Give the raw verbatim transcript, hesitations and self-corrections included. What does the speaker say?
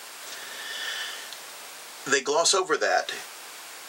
They gloss over that